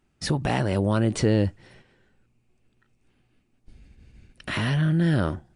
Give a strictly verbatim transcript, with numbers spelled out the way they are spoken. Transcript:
so badly. I wanted to, I don't know.